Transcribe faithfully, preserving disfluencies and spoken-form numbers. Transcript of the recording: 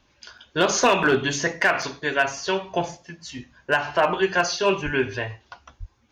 L'ensemble de ces quatre opérations constitue la fabrication du levain.